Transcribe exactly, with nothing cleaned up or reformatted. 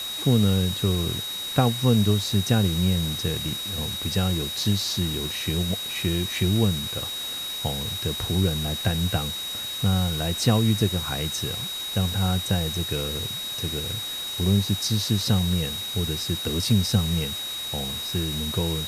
父呢，就大部分都是家里面这里哦比较有知识、有学学学问的哦的仆人来担当，那来教育这个孩子哦，让他在这个这个无论是知识上面或者是德性上面哦，是能够